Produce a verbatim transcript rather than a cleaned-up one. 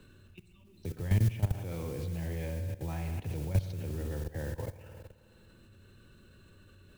The Gran Chaco is an area lying to the west of the river Paraguay.